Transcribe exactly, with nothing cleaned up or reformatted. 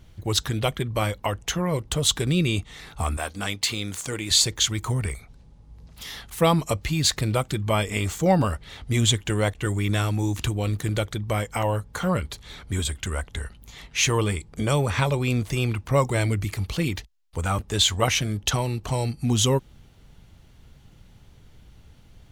was conducted by Arturo Toscanini on that nineteen thirty-six recording. From a piece conducted by a former music director, we now move to one conducted by our current music director. Surely no Halloween-themed program would be complete without this Russian tone poem Muzorka.